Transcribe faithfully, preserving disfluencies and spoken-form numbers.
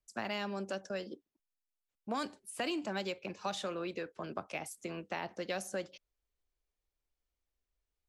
ezt már elmondtad, hogy mond, szerintem egyébként hasonló időpontba kezdtünk, tehát hogy az, hogy